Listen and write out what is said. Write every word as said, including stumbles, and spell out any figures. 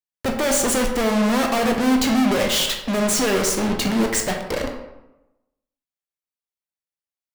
But this is a thing more ardently to be wished than seriously to be expected.